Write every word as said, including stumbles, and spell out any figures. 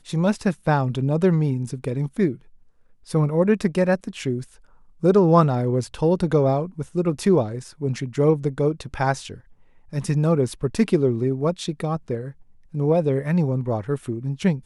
She must have found another means of getting food. So in order to get at the truth, Little One-Eye was told to go out with Little Two-Eyes when she drove the goat to pasture, and to notice particularly what she got there and whether anyone brought her food and drink.